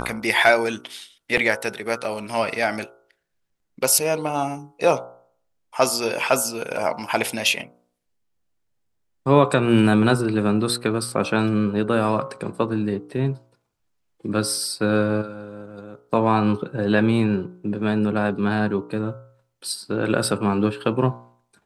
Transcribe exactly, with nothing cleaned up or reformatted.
كان بيحاول يرجع التدريبات او ان هو يعمل، بس يعني ما يا حظ حظ ما حالفناش يعني. هو كان منزل ليفاندوسكي بس عشان يضيع وقت، كان فاضل دقيقتين بس. آه، طبعا لامين بما انه لاعب مهاري وكده، بس للأسف ما عندوش خبرة.